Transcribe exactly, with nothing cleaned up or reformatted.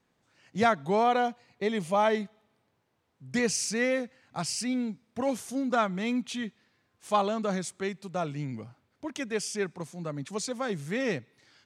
E agora ele vai descer assim profundamente falando a respeito da língua. Por que descer profundamente? Você vai ver